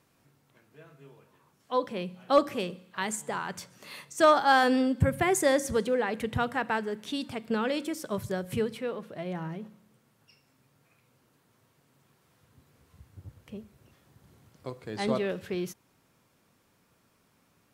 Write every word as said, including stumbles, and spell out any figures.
Okay, okay, I start. So, um, professors, would you like to talk about the key technologies of the future of A I? Okay. Okay. So Andrew, please.